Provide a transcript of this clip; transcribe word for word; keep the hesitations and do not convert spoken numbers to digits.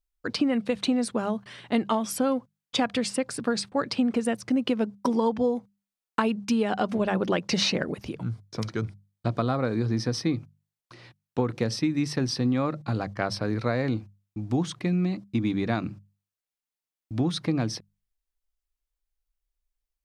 fourteen and fifteen as well, and also chapter six, verse fourteen, because that's going to give a global idea of what I would like to share with you. Mm, sounds good. La palabra de Dios dice así: porque así dice el Señor a la casa de Israel, búsquenme y vivirán. Busquen al Señor.